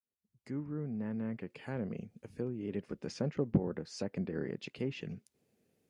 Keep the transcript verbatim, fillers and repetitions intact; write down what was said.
Guru Nanak Academy affiliated with the Central Board of Secondary Education.